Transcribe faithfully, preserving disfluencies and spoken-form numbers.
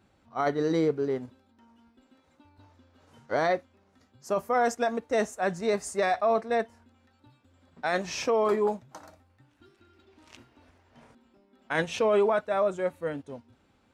or the labeling. Right? So first let me test a G F C I outlet and show you and show you what I was referring to.